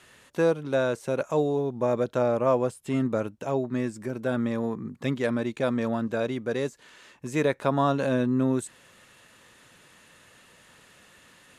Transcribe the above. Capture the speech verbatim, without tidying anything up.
تر لەسەر ئەو بابەتە ڕاوەستین بەرد ئەو مێزگردە دەنگی ئەمریکا میێوانداری بەرێز زیرە کەمال نووس